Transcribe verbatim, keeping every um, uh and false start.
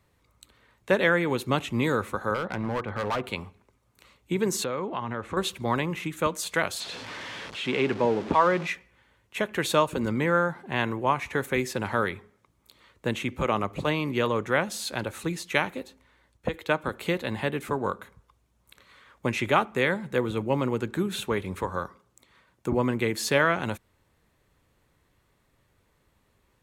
That area was much nearer for her and more to her liking. Even so, on her first morning, she felt stressed. She ate a bowl of porridge, checked herself in the mirror, and washed her face in a hurry. Then she put on a plain yellow dress and a fleece jacket, picked up her kit, and headed for work. When she got there, there was a woman with a goose waiting for her. The woman gave Sarah an